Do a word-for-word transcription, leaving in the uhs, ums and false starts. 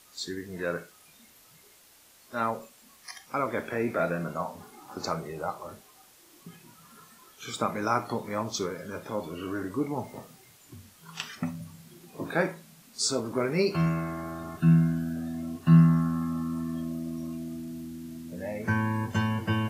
See if we can get it. Now, I don't get paid by them or nothing for telling you that one. It's just that my lad put me onto it and I thought it was a really good one. Okay, so we've got an E, an A,